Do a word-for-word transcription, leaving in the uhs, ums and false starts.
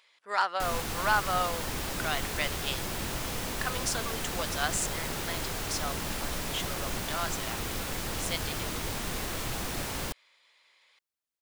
"Bravo, bravo!" cried Redkin, coming suddenly towards us and planting himself in front of the Shirogadaza. He said to him,